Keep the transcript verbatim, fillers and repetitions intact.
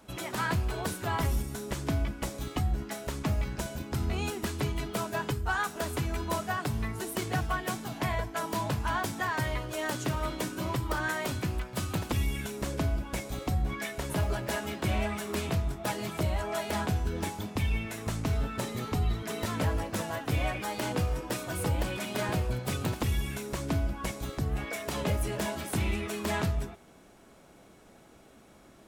не отпускай. И любви немного, попроси у Бога, за себя полету этому отдай, ни о чем не думай. За облаками белыми полетела я, я найду, наверное, спасение. Ветер, неси меня.